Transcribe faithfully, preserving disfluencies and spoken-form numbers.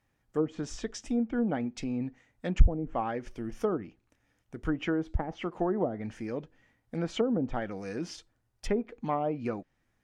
verses sixteen through nineteen and twenty-five through thirty. The preacher is Pastor Corey Wagenfield, and the sermon title is Take My Yoke.